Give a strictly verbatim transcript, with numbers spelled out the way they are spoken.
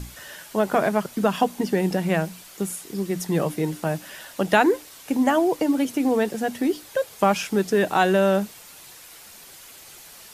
Und man kommt einfach überhaupt nicht mehr hinterher. Das, so geht's mir auf jeden Fall. Und dann, genau im richtigen Moment, ist natürlich das Waschmittel alle.